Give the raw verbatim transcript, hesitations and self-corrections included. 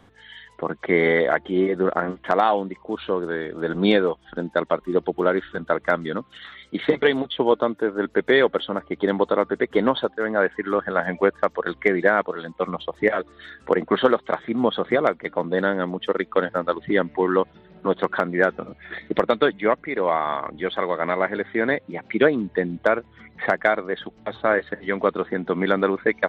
porque aquí han instalado un discurso de, del miedo frente al Partido Popular y frente al cambio, ¿no? Y siempre hay muchos votantes del P P o personas que quieren votar al P P que no se atreven a decirlo en las encuestas por el qué dirá, por el entorno social, por incluso el ostracismo social al que condenan a muchos rincones de Andalucía, en pueblos, nuestros candidatos, ¿no? Y por tanto yo aspiro a, yo salgo a ganar las elecciones y aspiro a intentar sacar de sus casas ese millón cuatrocientos mil andaluces que